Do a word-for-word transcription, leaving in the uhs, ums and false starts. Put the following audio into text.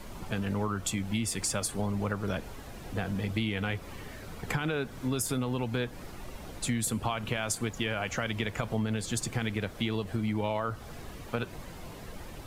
and in order to be successful in whatever that that may be. And I, I kind of listen a little bit to some podcasts with you. I try to get a couple minutes just to kind of get a feel of who you are. But